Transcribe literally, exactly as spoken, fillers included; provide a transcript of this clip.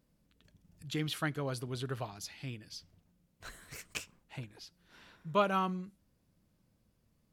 James Franco as the Wizard of Oz. Heinous. Heinous. But, um,